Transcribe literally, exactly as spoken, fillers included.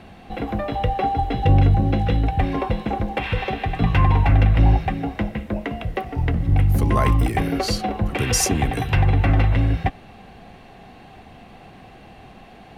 For light years, I've been seeing it.